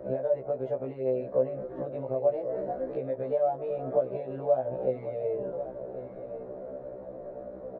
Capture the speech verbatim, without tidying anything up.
Y ahora después que yo peleé con el último japonés, que me peleaba a mí en cualquier lugar. Eh,